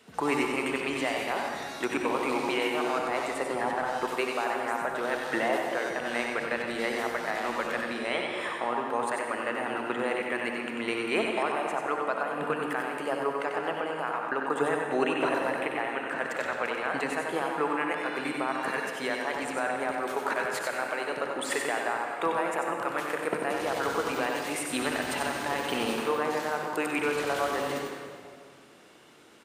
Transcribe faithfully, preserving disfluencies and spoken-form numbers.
को ही देखने के लिए मिल जाएगा, जो कि बहुत ही ओपी रहेगा। और गाइस जैसा कि यहाँ पर आप लोग देख पा रहे हैं, यहाँ पर जो है ब्लैक टर्टल नेक बंडल भी है, यहाँ पर डायनो बंडल भी है और भी बहुत सारे बंडल है हम लोग को जो है रिटर्न देखने को मिलेंगे। और गाइस आप लोग पता है इनको निकालने के लिए आप लोग क्या करना पड़ेगा, आप लोग को जो है बोरी भर भर के डायमंड खर्च करना पड़ेगा। जैसा कि आप लोगों ने अगली बार खर्च किया था, इस बार भी आप लोग को खर्च करना पड़ेगा पर उससे ज़्यादा। तो गाइस आप लोग कमेंट करके बताएं कि आप लोग को दिवाली दिस इवेंट अच्छा लगता है कि नहीं। तो गाइस अगर आपको कोई वीडियो अच्छा लगा हो जल्दी